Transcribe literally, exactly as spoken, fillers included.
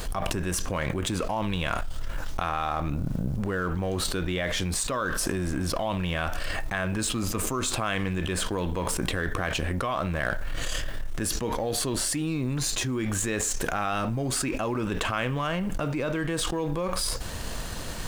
up to this point, which is Omnia. Um, where most of the action starts is, is Omnia, and this was the first time in the Discworld books that Terry Pratchett had gotten there. This book also seems to exist uh, mostly out of the timeline of the other Discworld books.